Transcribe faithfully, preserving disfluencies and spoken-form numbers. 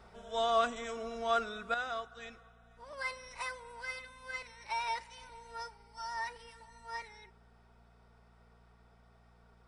الظاهر والباطن هو الأول والآخر والظاهر والباطن